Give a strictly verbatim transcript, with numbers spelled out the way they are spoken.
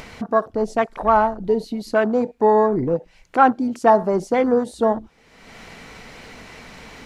Portait sa croix dessus son épaule quand il savait ses leçons.